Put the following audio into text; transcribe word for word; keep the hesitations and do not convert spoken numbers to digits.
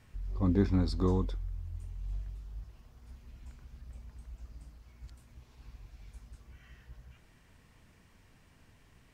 Condition is good.